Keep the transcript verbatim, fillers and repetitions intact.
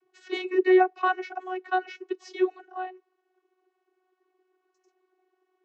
Pflege der japanisch-amerikanischen Beziehungen ein.